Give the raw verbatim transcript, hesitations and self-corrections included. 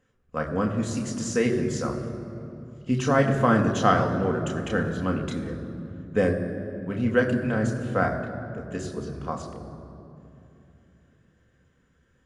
like one who seeks to save himself. He tried to find the child in order to return his money to him. Then, when he recognized the fact that this was impossible,